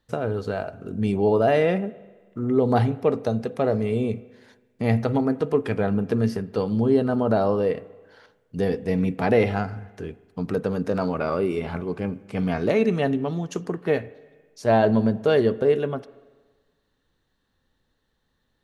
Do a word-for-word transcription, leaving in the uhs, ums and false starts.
¿sabes? O sea, mi boda es lo más importante para mí en estos momentos porque realmente me siento muy enamorado de, de, de mi pareja. Estoy completamente enamorado y es algo que, que me alegra y me anima mucho porque, o sea, al momento de yo pedirle matrimonio,